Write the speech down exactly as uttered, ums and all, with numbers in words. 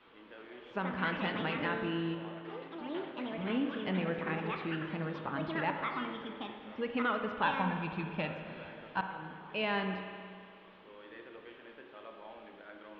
some content might not be great, and they were trying to kind of respond to that. So they came out with this platform of YouTube Kids, um, and